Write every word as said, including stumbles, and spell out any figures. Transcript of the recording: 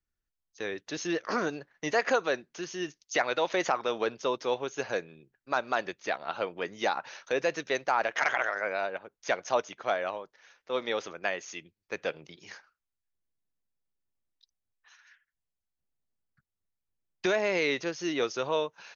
对，就是你在课本就是讲的都非常的文绉绉，或是很慢慢的讲啊，很文雅。可是在这边大家咔啦咔啦咔啦咔啦，然后讲超级快，然后都会没有什么耐心在等你。对，就是有时候